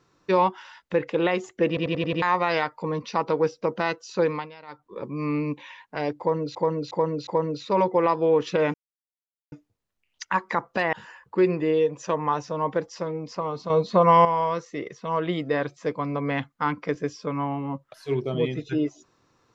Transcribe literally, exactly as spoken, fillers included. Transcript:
perché lei sperimentava e ha cominciato questo pezzo in maniera mh, eh, con, con, con, con solo con la voce a cappella, quindi insomma sono persone, sono, sono, sono, sì, sono leader secondo me, anche se sono assolutamente musicisti.